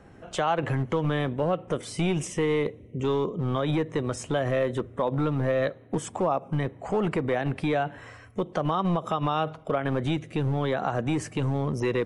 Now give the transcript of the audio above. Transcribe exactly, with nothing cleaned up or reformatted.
चार घंटों में बहुत तफसील से जो नौइयत मसला है, जो प्रॉब्लम है, उसको आपने खोल के बयान किया। वो तमाम मकामात कुरान मजीद के हों या अहदीस के हों, ज़ेर